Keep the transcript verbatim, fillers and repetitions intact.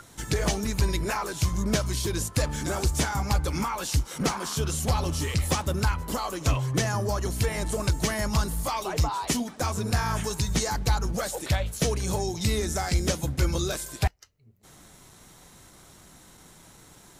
They don't even acknowledge you, you never should have stepped. Now it's time I demolish you. Mama should have swallowed you. Father not proud of you. Now all your fans on the gram unfollow you. two thousand nine was the year I got arrested. forty whole years I ain't never been molested.